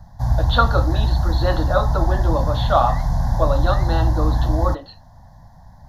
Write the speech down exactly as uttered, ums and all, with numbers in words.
A chunk of meat is presented out the window of a shop while a young man goes toward it.